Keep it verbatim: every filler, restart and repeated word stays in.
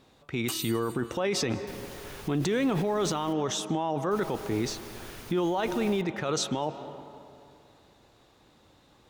piece you're replacing. When doing a horizontal or small vertical piece, you'll likely need to cut a small